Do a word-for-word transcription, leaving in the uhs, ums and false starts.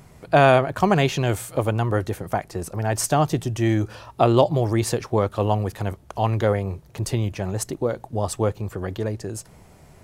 Uh, a combination of, of a number of different factors. I mean, I'd started to do a lot more research work along with kind of ongoing continued journalistic work whilst working for regulators.